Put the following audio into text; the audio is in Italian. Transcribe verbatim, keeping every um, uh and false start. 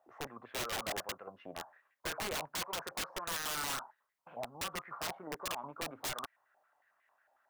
seduti sulla loro bella poltroncina. Per cui è un po' come se fosse una, è un modo più facile ed economico di fare